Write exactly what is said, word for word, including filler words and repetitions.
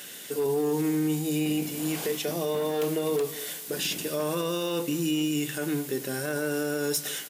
امیدی به جان و مشک آبی هم به دست،